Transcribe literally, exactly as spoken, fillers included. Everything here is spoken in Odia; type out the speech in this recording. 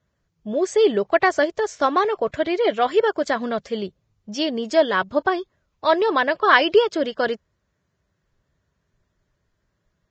ମୁଁ ସେଇ ଲୋକଟା ସହିତ ସମାନ କୋଠରୀରେ ରହିବାକୁ ଚାହୁଁନଥିଲି, ଯିଏ ନିଜ ଲାଭ ପାଇଁ ଅନ୍ୟମାନଙ୍କ ଆଇଡିଆ ଚୋରି କରି